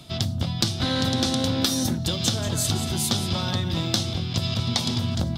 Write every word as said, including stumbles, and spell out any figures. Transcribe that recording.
Don't try to slip this one by me.